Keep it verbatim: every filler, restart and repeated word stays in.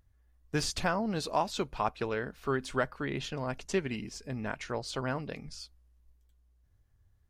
This town is also popular for its recreational activities and natural surroundings.